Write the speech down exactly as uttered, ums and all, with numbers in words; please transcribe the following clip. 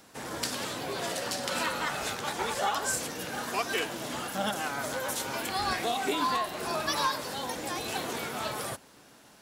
Fuck it. Fucking